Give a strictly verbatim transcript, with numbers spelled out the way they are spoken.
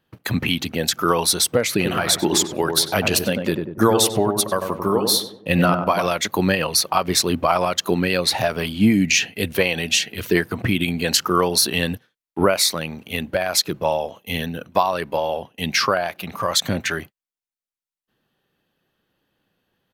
compete against girls, especially in high school sports. I just think that girls' sports are for girls and not biological males. Obviously, biological males have a huge advantage if they're competing against girls in wrestling, in basketball, in volleyball, in track, in cross country.